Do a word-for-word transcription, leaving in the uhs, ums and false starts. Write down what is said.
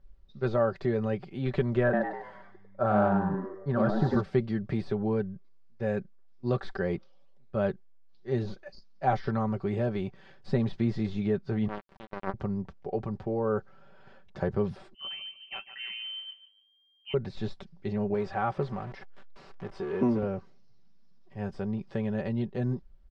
Bizarre too, and like you can get, um, you know, a super figured piece of wood that looks great, but is astronomically heavy. Same species, you get the you know, open open pore type of wood. It's just you know weighs half as much. It's it's mm. a yeah, it's a neat thing, and and you and